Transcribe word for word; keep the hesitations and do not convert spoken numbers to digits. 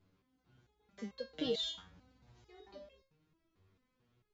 Ты тупишь.